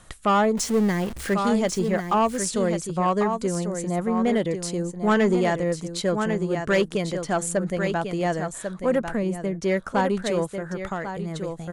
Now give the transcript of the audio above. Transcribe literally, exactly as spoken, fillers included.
far into the night, for far he had to hear all the stories of all their doings, and every minute or two, one or the other of the children would break in to tell something about the other, or to praise their dear Cloudy Jewel for her part in everything.